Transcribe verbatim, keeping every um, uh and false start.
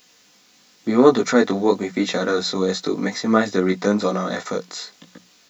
we want to try to work with each other so as to maximise the returns on our efforts